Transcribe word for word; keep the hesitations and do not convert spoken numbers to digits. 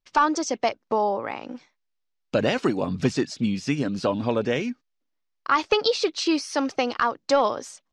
Found it a bit boring. But everyone visits museums on holiday. I think you should choose something outdoors,